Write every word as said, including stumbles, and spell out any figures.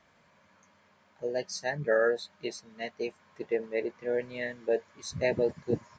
Alexandros is native to the Mediterranean but is able to